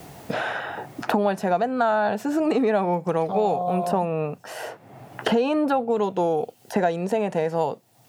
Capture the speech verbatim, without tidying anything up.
정말 제가 맨날 스승님이라고 그러고 어. 엄청 개인적으로도 제가 인생에 대해서